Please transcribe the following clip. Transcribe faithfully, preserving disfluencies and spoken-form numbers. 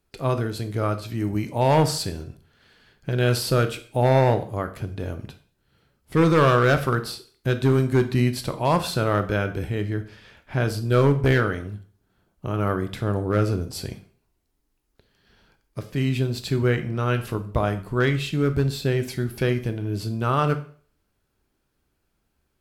others in God's view. We all sin, and as such, all are condemned. Further, our efforts at doing good deeds to offset our bad behavior has no bearing on our eternal residency. Ephesians two, eight, and nine, for by grace you have been saved through faith, and it is not a,